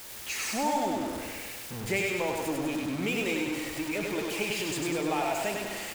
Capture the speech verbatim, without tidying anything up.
true game of the week, meaning the implications mean a lot. I think